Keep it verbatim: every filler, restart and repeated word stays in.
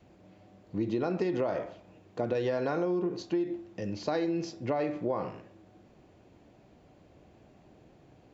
Vigilante Drive, Kadayanallur Street and Science Drive one.